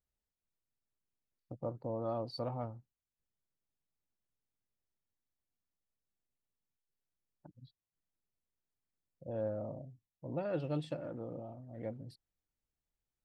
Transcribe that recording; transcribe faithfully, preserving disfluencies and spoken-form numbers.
افتكرت هو ده الصراحة. آه والله أشغال شقة ده عجبني.